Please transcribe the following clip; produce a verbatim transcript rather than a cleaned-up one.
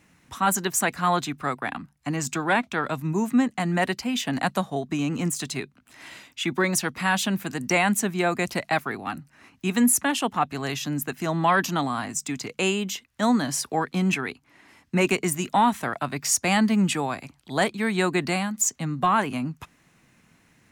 positive psychology program and is director of movement and meditation at the Whole Being Institute. She brings her passion for the dance of yoga to everyone, even special populations that feel marginalized due to age, illness, or injury. Megha is the author of Expanding Joy, Let Your Yoga Dance, Embodying